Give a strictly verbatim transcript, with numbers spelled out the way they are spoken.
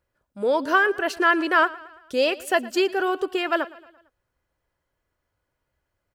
मोघान् प्रश्नान् विना केक् सज्जीकरोतु केवलम्।